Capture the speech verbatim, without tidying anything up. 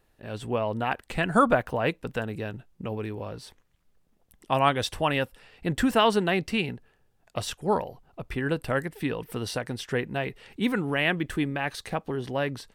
as well. Not Ken Herbeck-like, but then again, nobody was. On August twentieth, in two thousand nineteen, a squirrel appeared at Target Field for the second straight night, even ran between Max Kepler's legs